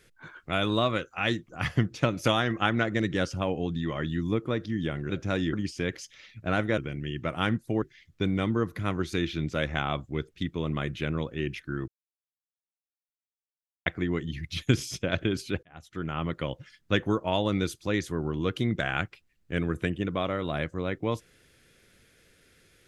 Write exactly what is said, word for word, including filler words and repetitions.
I love it. I, I'm telling, so I'm, I'm not going to guess how old you are. You look like you're younger. To tell you thirty-six, and I've got than me, but I'm for the number of conversations I have with people in my general age group. Exactly what you just said is astronomical. Like, we're all in this place where we're looking back and we're thinking about our life. We're like, well,